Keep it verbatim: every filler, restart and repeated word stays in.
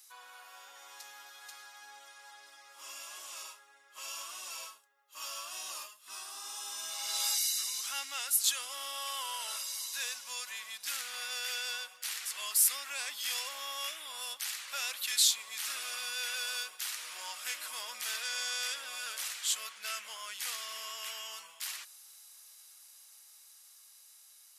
روحم از جام دل بریده تا ثریا پر کشیده ماه کامل شد نمایان